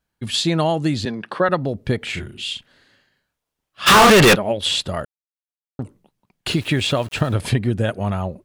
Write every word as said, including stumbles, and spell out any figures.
You've seen all these incredible pictures. How did it all start? Kick yourself trying to figure that one out.